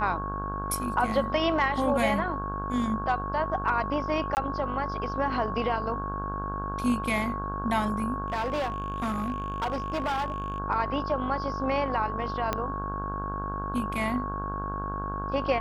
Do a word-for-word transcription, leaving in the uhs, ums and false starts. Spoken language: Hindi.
हाँ ठीक अब है। जब तक ये मैश हो, हो रहा है ना तब तक आधी से कम चम्मच इसमें हल्दी डालो। ठीक है डाल दी। डाल दिया हाँ। अब इसके बाद आधी चम्मच इसमें लाल मिर्च डालो। ठीक है ठीक है